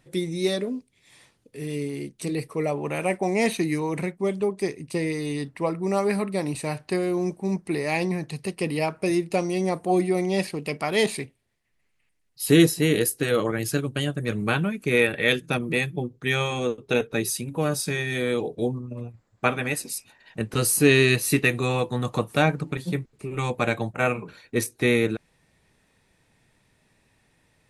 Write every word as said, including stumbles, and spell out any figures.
pidieron eh, que les colaborara con eso. Yo recuerdo que, que tú alguna vez organizaste un cumpleaños, entonces te quería pedir también apoyo en eso, ¿te parece? Sí, sí, este, organicé el cumpleaños de mi hermano y que él también cumplió treinta y cinco hace un par de meses. Entonces, sí tengo unos contactos, por ejemplo, para comprar este